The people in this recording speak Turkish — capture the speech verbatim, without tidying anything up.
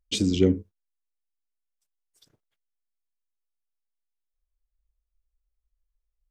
çizeceğim.